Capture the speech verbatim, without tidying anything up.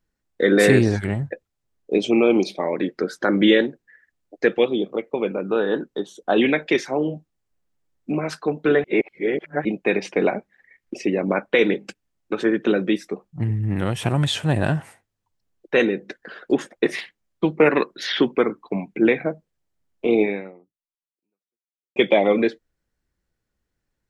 Él Sí, es, ok. es uno de mis favoritos. También te puedo seguir recomendando de él. Es, hay una que es aún más compleja, interestelar, y se llama Tenet. No sé si te la has visto. Mm, No, esa no me suena de nada. Tenet. Uf, es súper, súper compleja. eh, que te haga un